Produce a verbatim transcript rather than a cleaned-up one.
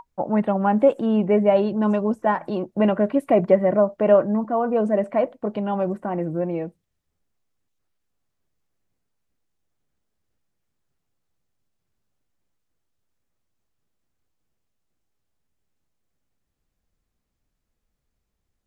muy traumante y desde ahí no me gusta, y bueno, creo que Skype ya cerró, pero nunca volví a usar Skype porque no me gustaban esos sonidos.